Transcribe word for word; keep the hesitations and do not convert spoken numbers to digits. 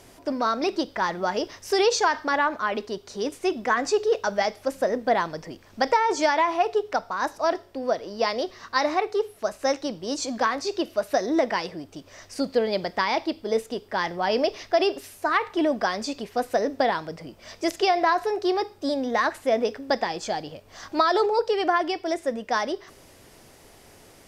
तो मामले की कार्यवाही सुरेश आत्माराम आड़े के खेत से गांजे की अवैध फसल बरामद हुई। बताया जा रहा है कि कपास और तुवर यानी अरहर की फसल के बीच गांजे की फसल लगाई हुई थी। सूत्रों ने बताया कि पुलिस की कार्रवाई में करीब साठ किलो गांजे की फसल बरामद हुई, जिसकी अंदाजन कीमत तीन लाख से अधिक बताई जा रही है। मालूम हो कि विभागीय पुलिस अधिकारी